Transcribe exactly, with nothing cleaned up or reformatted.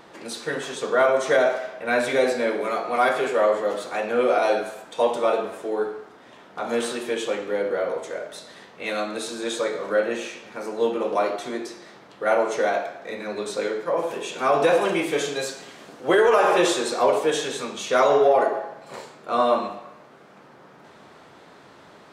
This is pretty much just a rattle trap, and as you guys know, when I, when I fish rattle traps, I know I've talked about it before, I mostly fish like red rattle traps. And um, this is just like a reddish, has a little bit of white to it, rattle trap, and it looks like a crawfish. And I would definitely be fishing this. Where would I fish this? I would fish this in shallow water. Um,